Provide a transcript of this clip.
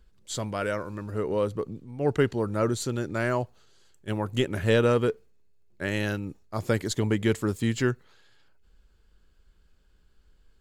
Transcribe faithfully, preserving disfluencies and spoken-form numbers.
somebody, I don't remember who it was, but more people are noticing it now, and we're getting ahead of it, and I think it's going to be good for the future.